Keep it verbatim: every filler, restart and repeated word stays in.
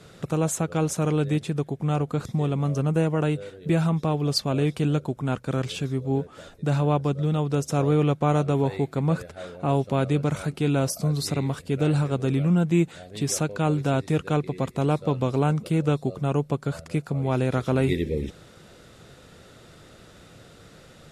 تلاسا کال سره لدی چې د کوکنارو کښت مو لمنځه نه دی وړی، بیا هم په ولسوالیو کې لږ کوکنار کرل شوي وو. د هوا بدلون او د څارویو لپاره د وښو کمښت او په دې برخه کې له ستونزو سره مخ کېدل هغه دلیلونه دي چې سږ کال د تیر کال په پرتله په بغلان کې د کوکنارو په کښت کې کموالی راغلی.